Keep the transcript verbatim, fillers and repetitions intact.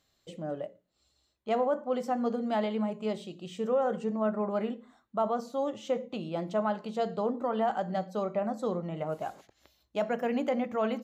यश मिळवले. याबाबत पोलिसांमधून मिळालेली माहिती अशी की शिरोळ अर्जुनवाड रोडवरील बाबासो शेट्टी यांच्या मालकीच्या दोन ट्रॉल्या अज्ञात चोरट्यानं चोरून नेल्या होत्या. या प्रकरणी त्यांनी ट्रॉली